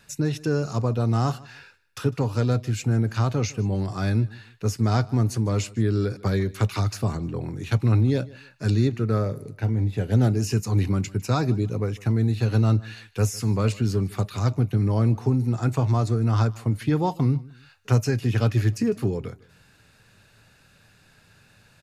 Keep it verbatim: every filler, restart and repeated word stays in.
Nächte, aber danach tritt doch relativ schnell eine Katerstimmung ein. Das merkt man zum Beispiel bei Vertragsverhandlungen. Ich habe noch nie erlebt oder kann mich nicht erinnern, das ist jetzt auch nicht mein Spezialgebiet, aber ich kann mich nicht erinnern, dass zum Beispiel so ein Vertrag mit einem neuen Kunden einfach mal so innerhalb von vier Wochen tatsächlich ratifiziert wurde.